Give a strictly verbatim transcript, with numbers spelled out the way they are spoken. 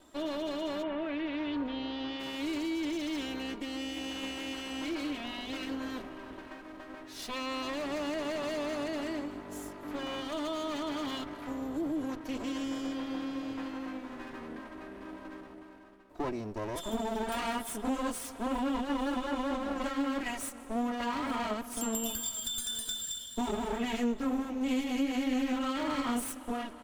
Skulac, gospodare, skulacu, volim Dumnezeu, ascult